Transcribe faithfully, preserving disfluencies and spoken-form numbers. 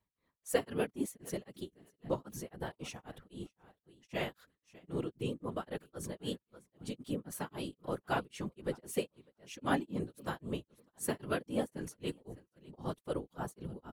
سہروردی سلسلہ کی بہت زیادہ اشاعت ہوئی۔ شیخ نور الدین مبارک غزنوی جن کی مساعی اور کاوشوں کی وجہ سے شمالی ہندوستان میں سہروردیہ سلسلے کو بہت فروغ حاصل ہوا،